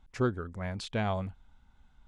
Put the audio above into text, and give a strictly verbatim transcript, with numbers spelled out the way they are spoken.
Trigger glanced down.